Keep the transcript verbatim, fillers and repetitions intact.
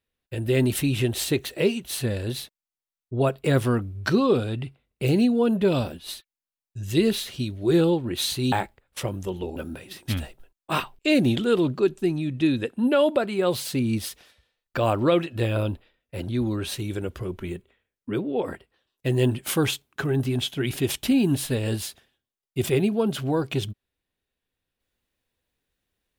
And then Ephesians six eight says, whatever good anyone does, this he will receive back from the Lord. Amazing mm. statement. Wow. Any little good thing you do that nobody else sees, God wrote it down, and you will receive an appropriate reward. And then First Corinthians three fifteen says, if anyone's work is